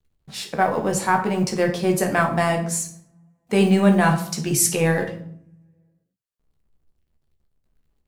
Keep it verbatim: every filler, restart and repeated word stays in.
about what was happening to their kids at Mount Meigs, they knew enough to be scared.